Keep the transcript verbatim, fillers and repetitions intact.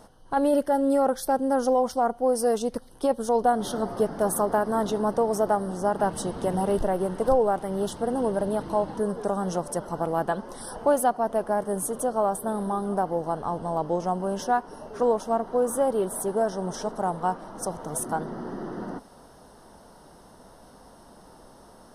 Американың Нью-Йорк штатында жолаушылар пойызы жүйткіп жолдан шығып кетті. Салдарынан жиырма тоғыз адам зардап шеккен. Рейтер агенттігі олардың ешбірінің өміріне қауіп төніп тұрған жоқ деп хабарлады. Пойыз апаты Гарден-Сити қаласының маңында болған. Алдын ала болжам бойынша жолаушылар пойызы рельстегі жұмысшы құрамға соқтығысқан.